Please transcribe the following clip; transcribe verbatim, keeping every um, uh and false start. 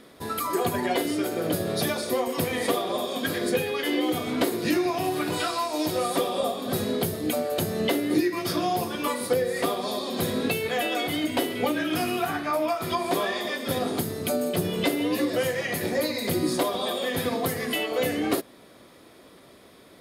Just for me, let me tell you what it was. You open doors, people closing my face, and when it looked like I wasn't gonna make it, you made haze, and made a way for me.